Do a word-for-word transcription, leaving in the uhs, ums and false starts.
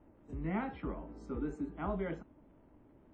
natural. So this is aloe vera.